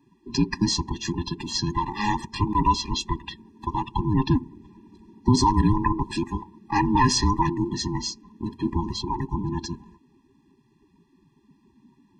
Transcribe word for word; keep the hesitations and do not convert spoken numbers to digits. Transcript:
Take this opportunity to say that I have tremendous respect for that community. Those are the real number of people, and myself, I do business with people in the Somali community.